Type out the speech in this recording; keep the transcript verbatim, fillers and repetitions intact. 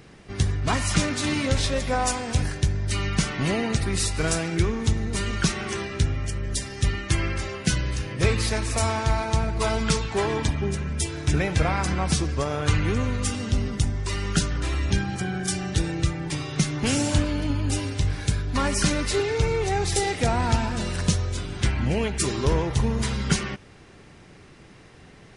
Mas se um dia eu chegar muito estranho, deixa essa água no corpo lembrar nosso banho. Hum, mas se um dia eu chegar muito louco,